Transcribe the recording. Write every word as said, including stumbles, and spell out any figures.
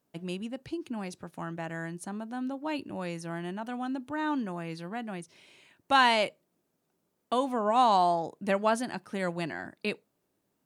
Like maybe the pink noise performed better and some of them the white noise, or in another one the brown noise or red noise. But overall, there wasn't a clear winner. It